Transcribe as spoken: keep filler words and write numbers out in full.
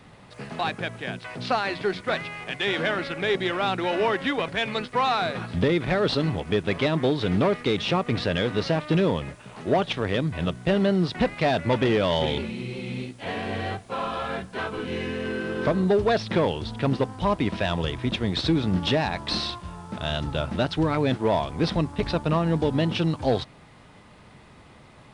Five pep cans, sized or stretched, and Dave Harrison may be around to award you a Penman's prize. Dave Harrison will be at the Gambles in Northgate Shopping Center this afternoon. Watch for him in the Penman's Pepcat Mobile. P F R W. From the West Coast comes the Poppy Family featuring Susan Jacks. And uh, that's where I went wrong. This one picks up an honorable mention also.